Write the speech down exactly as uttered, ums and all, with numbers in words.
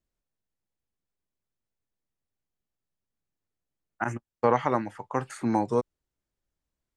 انا بصراحة لما فكرت في الموضوع